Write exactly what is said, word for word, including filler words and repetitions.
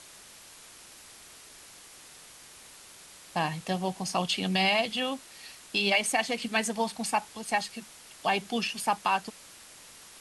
Tá, então eu vou com saltinho médio. E aí você acha que, mas eu vou com sapato, você acha que aí puxo o sapato